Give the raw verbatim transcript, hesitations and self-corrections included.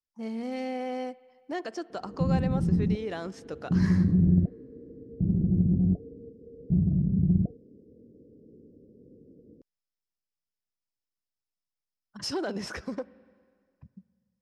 へえ、なんかちょっと憧れます、フリーランスとか。あ、そうなんですか。